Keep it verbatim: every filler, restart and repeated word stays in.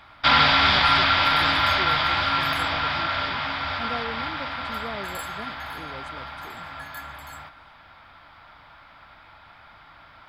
And I remember pretty well what that always led to.